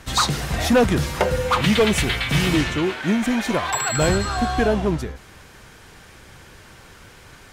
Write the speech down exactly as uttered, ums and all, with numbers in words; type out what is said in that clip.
신하균, 이광수, 이인일조 인생실화, 나의 특별한 형제.